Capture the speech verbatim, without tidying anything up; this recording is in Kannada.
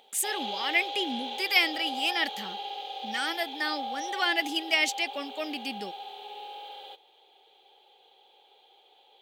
ಸರ್, ವಾರಂಟಿ ಮುಗ್ದಿದೆ ಅಂದ್ರೆ ಏನರ್ಥ? ನಾನದ್ನ ಒಂದ್ ವಾರದ ಹಿಂದೆ ಅಷ್ಟೇ ಕೊಂಡ್ಕೊಂಡಿದ್ದಿದ್ದು.